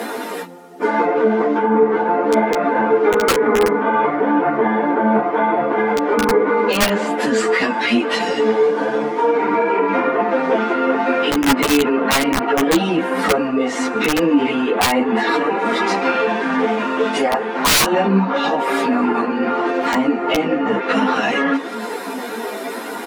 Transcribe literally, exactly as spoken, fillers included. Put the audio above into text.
Erstes Kapitel, in dem ein Brief von Miss Bingley eintrifft, der allen Hoffnungen ein Ende bereitet.